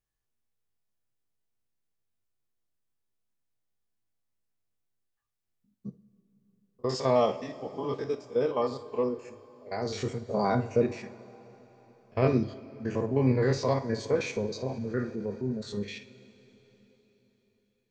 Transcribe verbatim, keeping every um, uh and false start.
بص، انا في مقولة كده اتقال وعايز اخد رايك فيها. انا عايز اشوف انت عارف فرق فيها. هل ليفربول من غير صلاح ما يسواش، ولا صلاح من غير ليفربول ما يسواش؟